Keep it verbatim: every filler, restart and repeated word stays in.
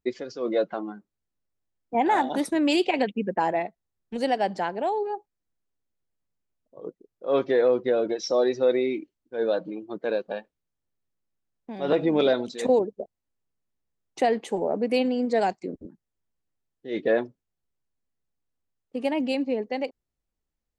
Refresh हो गया था मैं। है ना, तो हाँ इसमें मेरी क्या गलती बता रहा है? मुझे लगा जाग रहा होगा। Okay okay okay okay, sorry sorry, कोई बात नहीं, होता रहता है। मजा क्यों हम्म, बोला है मुझे? छोड़ दे। चल छोड़, अभी तेरी नींद जगाती हूँ मैं। ठीक है। ठीक है ना, गेम खेलते हैं।